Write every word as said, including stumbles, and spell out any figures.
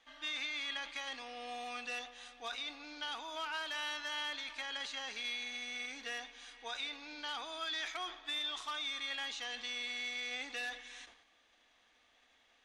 به لكنود وإنه على ذلك لشهيد وإنه لحب الخير لشديد